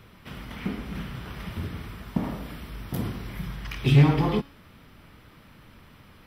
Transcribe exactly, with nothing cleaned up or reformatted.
J'ai entendu